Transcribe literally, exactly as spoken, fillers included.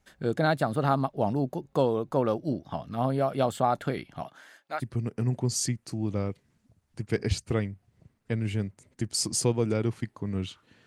呃，跟他讲说他网络购购购了物，好，然后要要刷退，好。Tipo, eu não, eu não consigo tolerar. Tipo, é estranho, é nojento. Tipo, só de olhar eu fico com nojo.